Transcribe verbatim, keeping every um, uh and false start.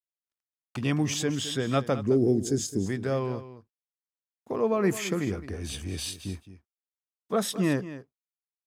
K němuž jsem se na tak dlouhou cestu vydal, kolovaly všelijaké zvěsti. Vlastně